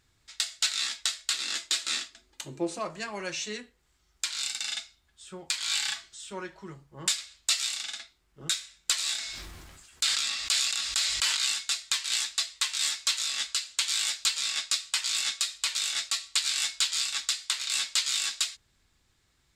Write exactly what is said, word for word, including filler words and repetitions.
En pensant à bien relâcher sur, sur les coulons. Hein. Hein.